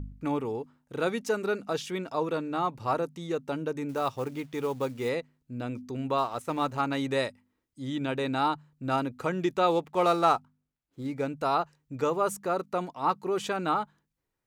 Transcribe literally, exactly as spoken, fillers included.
ನವ್ರು ರವಿಚಂದ್ರನ್ ಅಶ್ವಿನ್ ಅವ್ರನ್ನ ಭಾರತೀಯ ತಂಡದಿಂದ ಹೊರ್ಗಿಟ್ಟಿರೋ ಬಗ್ಗೆ ನಂಗ್ ತುಂಬಾ ಅಸಮಾಧಾನ ಇದೆ. ಈ ನಡೆನ ನಾನ್ ಖಂಡಿತ ಒಪ್ಕೊಳಲ್ಲ. ಹೀಗಂತ ಗವಾಸ್ಕರ್ ತಮ್ ಆಕ್ರೋಶನ